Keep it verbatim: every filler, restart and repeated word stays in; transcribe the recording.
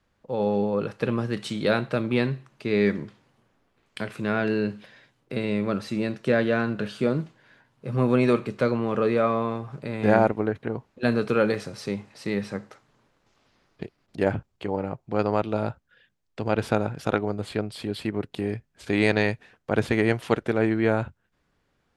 o las termas de Chillán también, que al final, eh, bueno, si bien que allá en región, es muy bonito porque está como rodeado De eh, árboles, creo. de la naturaleza, sí, sí, exacto. Sí, ya, qué bueno. Voy a tomar la, tomar esa, esa recomendación sí o sí porque se viene, parece que bien fuerte la lluvia